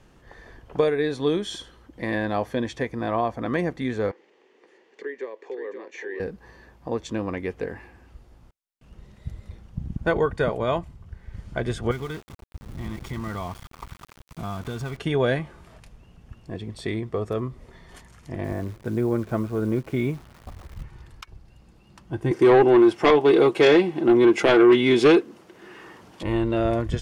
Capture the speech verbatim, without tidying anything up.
but it is loose, and I'll finish taking that off, and I may have to use a three-jaw puller. I'm not sure yet. I'll let you know when I get there. That worked out well. I just wiggled it and it came right off. Uh, it does have a keyway, as you can see, both of them, and the new one comes with a new key. I think the old one is probably okay, and I'm going to try to reuse it and uh, just